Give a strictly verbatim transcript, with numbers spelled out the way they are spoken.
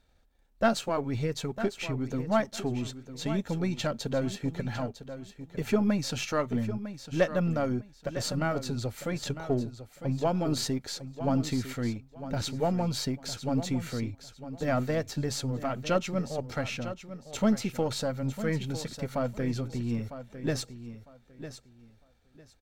That's why we're here to equip you with the right tools so you can reach out to those who can help. If your mates are struggling, let them know that the Samaritans are free to call on one one six, one two three. That's one one six, one two three. They are there to listen without judgment or pressure, twenty-four seven, three hundred sixty-five days of the year. Let's